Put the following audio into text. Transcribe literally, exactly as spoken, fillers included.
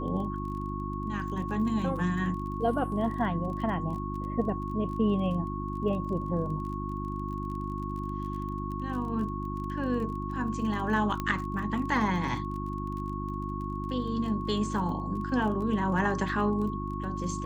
โอ้หนักแล้วก็เหนื่อยมากแล้วแบบเนื้อหาเยอะขนาดเนี้ยคือแบบในปีหนึ่งอะเรียนกี่เทอมอะเราคือความจริงแล้วเราอะอัดมาตั้งแต่ปีหนึ่งปีสองคือเรารู้อยู่แล้วว่าเราจะเข้าโลจิสติกส์